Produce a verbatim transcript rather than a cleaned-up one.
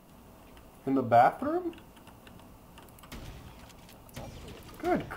In the bathroom? Good.